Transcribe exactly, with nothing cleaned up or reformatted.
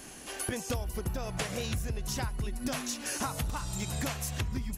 Bent off a dub, the haze and the chocolate Dutch. I pop your guts, leave you